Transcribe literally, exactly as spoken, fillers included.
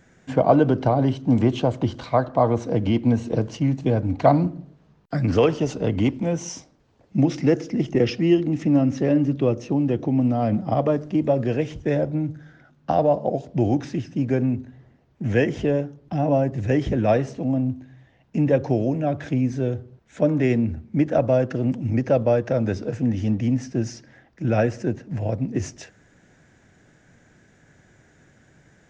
für alle Beteiligten wirtschaftlich tragbares Ergebnis erzielt werden kann. Ein solches Ergebnis muss letztlich der schwierigen finanziellen Situation der kommunalen Arbeitgeber gerecht werden, aber auch berücksichtigen, welche Arbeit, welche Leistungen in der Corona-Krise von den Mitarbeiterinnen und Mitarbeitern des öffentlichen Dienstes geleistet worden ist.